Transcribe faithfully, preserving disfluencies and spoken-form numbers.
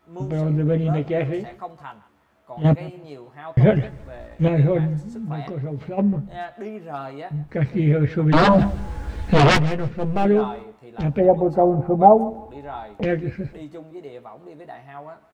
mưu sự sẽ không thành. Còn yeah. cái nhiều hao tổn nhất về sức khỏe. Đi rời á đi rời thì là đi rời đi chung với địa võng, đi với đại hao á